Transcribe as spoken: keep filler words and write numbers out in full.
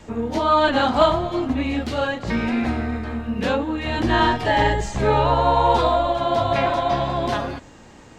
You wanna hold me, but you know you're not that strong.